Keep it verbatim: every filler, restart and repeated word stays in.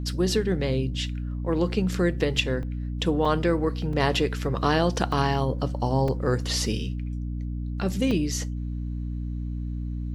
wizard or mage, or looking for adventure, to wander working magic from isle to isle of all Earthsea. Of these,